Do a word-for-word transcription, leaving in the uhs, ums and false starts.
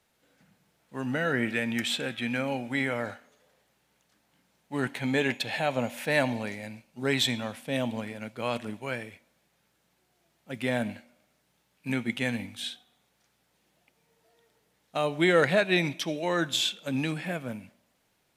were married and you said, you know, we are we're committed to having a family and raising our family in a godly way. Again, new beginnings. Uh, we are heading towards a new heaven